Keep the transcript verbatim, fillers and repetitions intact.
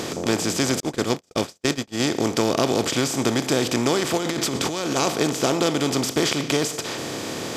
wenn ihr das jetzt angehört habt, auf Steady gehen und da Abo abschließen, damit ihr euch die neue Folge zum Tor Love and Thunder mit unserem Special Guest